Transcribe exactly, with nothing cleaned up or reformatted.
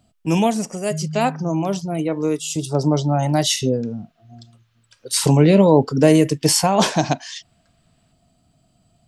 Ну, можно сказать и так, но можно я бы чуть-чуть, возможно, иначе э, сформулировал. Когда я это писал,